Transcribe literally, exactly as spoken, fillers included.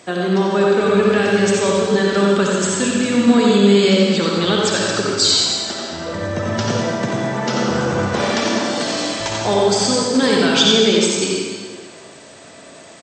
Stavljamo ovaj program Radija Slobodna Evropa za Srbiju. Moje ime je Ljudmila Cvetković. Ovo su najvažnije vesti.